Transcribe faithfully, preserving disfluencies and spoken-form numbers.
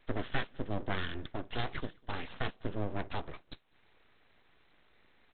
for the festival brand were purchased by Festival Republic.